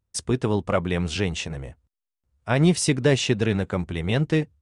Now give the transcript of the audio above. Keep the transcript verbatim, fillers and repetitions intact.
испытывал проблем с женщинами. Они всегда щедры на комплименты,